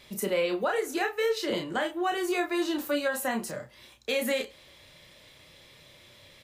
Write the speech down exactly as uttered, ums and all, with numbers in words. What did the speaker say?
Today, what is your vision? Like, what is your vision for your center? Is it